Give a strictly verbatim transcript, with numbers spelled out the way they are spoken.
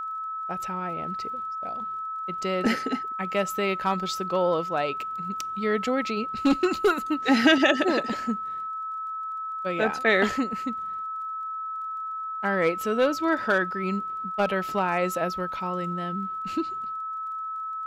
that's how I am too. So it did. I guess they accomplished the goal of like, you're a Georgie. But yeah. That's fair. All right, so those were her green butterflies, as we're calling them.